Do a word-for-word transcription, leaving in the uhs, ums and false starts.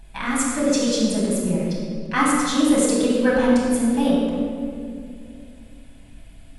Ask for the teachings of the Spirit. Ask Jesus to give you repentance and faith.